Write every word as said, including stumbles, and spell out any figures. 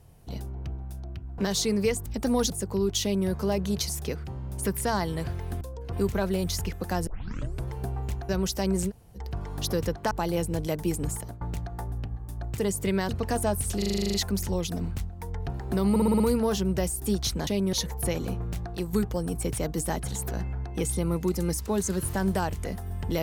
Наш инвест это может к улучшению экологических, социальных и управленческих показателей, потому что они знают, что это так полезно для бизнеса. Которые стремятся показаться слишком сложным. Но мы, мы можем достичь наших целей и выполнить эти обязательства, если мы будем использовать стандарты